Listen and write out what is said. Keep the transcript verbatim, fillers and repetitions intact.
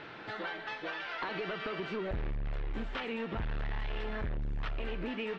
I give a fuck what you heard. You say to you, but I ain't heard. Any beat do you